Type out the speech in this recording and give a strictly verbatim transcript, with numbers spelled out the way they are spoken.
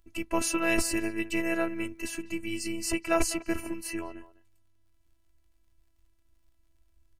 che possono essere generalmente suddivisi in sei classi per funzione.